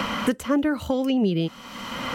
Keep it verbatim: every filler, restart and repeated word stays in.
The tender Holy Meeting